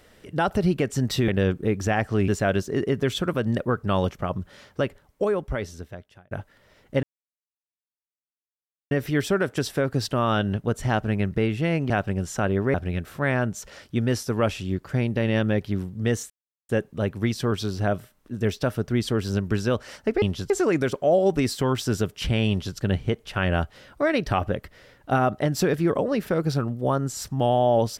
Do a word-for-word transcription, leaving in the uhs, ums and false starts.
Not that he gets into kind of exactly this out. Is it, it, there's sort of a network knowledge problem. Like oil prices affect China. And if you're sort of just focused on what's happening in Beijing, happening in Saudi Arabia, happening in France, you miss the Russia-Ukraine dynamic, you miss that like resources have, there's stuff with resources in Brazil. Like basically there's all these sources of change that's going to hit China or any topic. Um, and so if you're only focused on one small,